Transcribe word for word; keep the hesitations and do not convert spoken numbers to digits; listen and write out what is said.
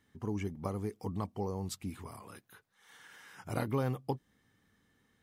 proužek barvy od napoleonských válek. Raglen od